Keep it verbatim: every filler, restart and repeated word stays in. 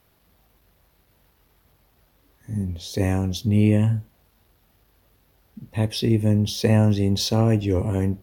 And sounds near, perhaps even sounds inside your own